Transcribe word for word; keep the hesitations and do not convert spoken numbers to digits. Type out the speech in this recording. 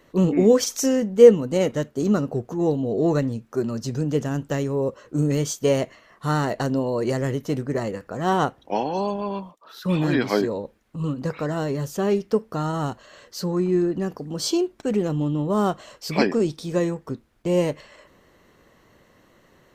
うん、うん。王室でもね、だって今の国王もオーガニックの自分で団体を運営して、はい、あの、やられてるぐらいだから、ああ、そうなんではいはい。すよ。うん、だから野菜とかそういうなんかもうシンプルなものはすごはい。く生きがよくって